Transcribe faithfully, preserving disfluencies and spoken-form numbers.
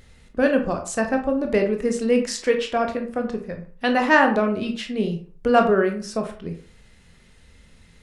Bonaparte sat up on the bed with his legs stretched out in front of him, and a hand on each knee, blubbering softly.